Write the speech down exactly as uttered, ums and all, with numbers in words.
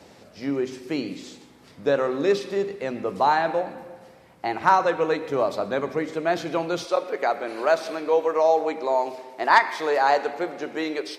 Jewish feasts that are listed in the Bible and how they relate to us. I've never preached a message on this subject. I've been wrestling over it all week long. And actually, I had the privilege of being at